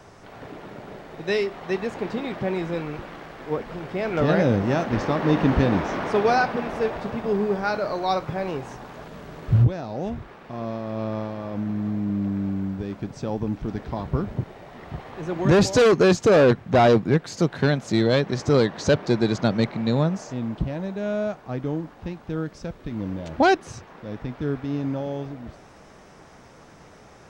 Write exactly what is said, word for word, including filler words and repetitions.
They they discontinued pennies in what in Canada, Canada, right? Yeah, they stopped making pennies. So what happens to, to people who had a lot of pennies? Well, um, they could sell them for the copper. Is it worth they're still they're still valuable. They're still currency, right? They still are accepted. They're just not making new ones. In Canada, I don't think they're accepting them now. What? I think they're being all